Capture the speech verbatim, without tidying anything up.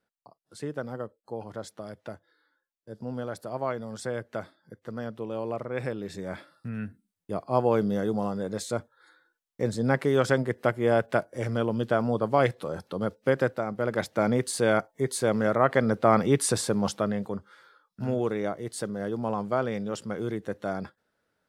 siitä näkökohdasta, että, että mun mielestä avain on se, että, että meidän tulee olla rehellisiä hmm. ja avoimia Jumalan edessä. Ensinnäkin jo senkin takia, että eihän meillä ole mitään muuta vaihtoehtoa. Me petetään pelkästään itseä, itseämme ja rakennetaan itse semmoista niin kuin muuria itsemme ja Jumalan väliin, jos me yritetään